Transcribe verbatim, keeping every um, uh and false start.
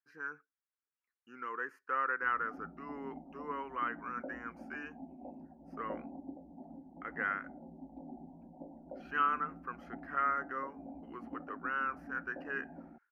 You know, they started out as a duo, duo like Run D M C. So I got Shauna from Chicago, who was with the Rhyme Syndicate.